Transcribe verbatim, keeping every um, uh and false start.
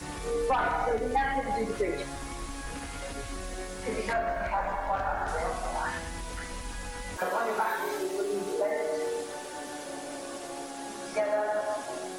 Right, so we're now going to do the bridge. Because you don't have to quite up the rail for that. So on your back, you will use the bend together.